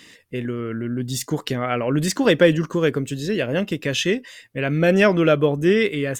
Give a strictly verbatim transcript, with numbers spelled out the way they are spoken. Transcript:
et le, le, le discours qui est... Alors, le discours n'est pas édulcoré, comme tu disais, il n'y a rien qui est caché, mais la manière de l'aborder est